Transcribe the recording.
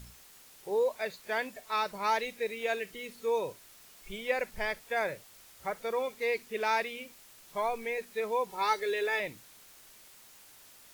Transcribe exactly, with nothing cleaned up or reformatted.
ओ stunt आधारित reality show fear factor खतरों के खिलाड़ी छओ मे सेहो भाग लेलनि।